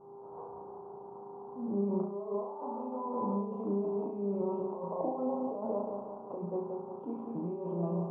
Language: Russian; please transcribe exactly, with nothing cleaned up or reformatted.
Если ты не успокоишься, тогда кипит верность.